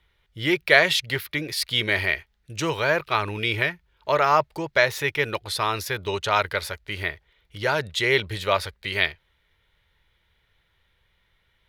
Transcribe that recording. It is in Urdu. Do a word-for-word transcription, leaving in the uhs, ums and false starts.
یہ کیش گفٹنگ اسکیمیں ہیں جو غیر قانونی ہیں اور آپ کو پیسے کے نقصان سے دوچار کر سکتی ہیں یا جیل بھجوا سکتی ہیں۔